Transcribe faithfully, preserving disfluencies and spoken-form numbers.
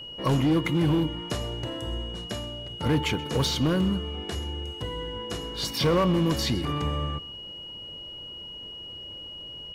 Audioknihu Richard Osman Střela mimo cíl.